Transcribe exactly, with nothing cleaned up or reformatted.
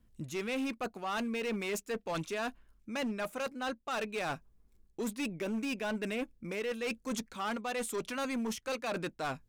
ਜਿਵੇਂ ਹੀ ਪਕਵਾਨ ਮੇਰੇ ਮੇਜ਼ 'ਤੇ ਪਹੁੰਚਿਆ, ਮੈਂ ਨਫ਼ਰਤ ਨਾਲ ਭਰ ਗਿਆ। ਉਸ ਦੀ ਗੰਦੀ ਗੰਧ ਨੇ ਮੇਰੇ ਲਈ ਕੁੱਝ ਖਾਣ ਬਾਰੇ ਸੋਚਣਾ ਵੀ ਮੁਸ਼ਕਲ ਕਰ ਦਿੱਤਾ।